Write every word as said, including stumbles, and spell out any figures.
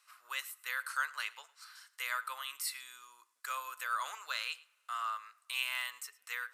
with their current label. They are going to go their own way, um, and they're